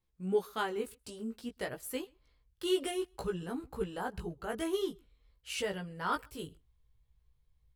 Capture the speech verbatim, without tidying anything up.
مخالف ٹیم کی طرف سے کی گئی کھلم کھلا دھوکہ دہی شرمناک تھی۔